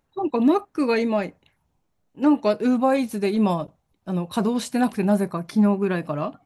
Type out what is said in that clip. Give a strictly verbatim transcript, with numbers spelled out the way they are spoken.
なんか Mac が今、なんか UberEats で今、あの、稼働してなくて、なぜか昨日ぐらいから。